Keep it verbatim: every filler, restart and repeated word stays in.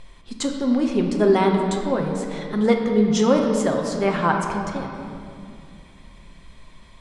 He took them with him to the land of toys and let them enjoy themselves to their heart's content.